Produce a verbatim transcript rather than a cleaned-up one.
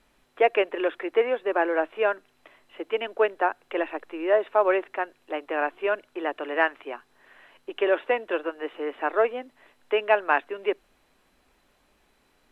ya que entre los criterios de valoración se tiene en cuenta que las actividades favorezcan la integración y la tolerancia, y que los centros donde se desarrollen tengan más de un diez